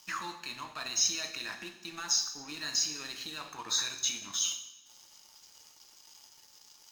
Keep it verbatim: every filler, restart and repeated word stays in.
dijo que no parecía que las víctimas hubieran sido elegidas por ser chinos.